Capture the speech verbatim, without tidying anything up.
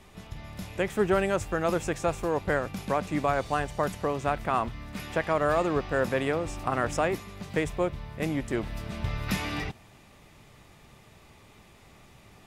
Thanks for joining us for another successful repair brought to you by appliance parts pros dot com. Check out our other repair videos on our site, Facebook, and YouTube.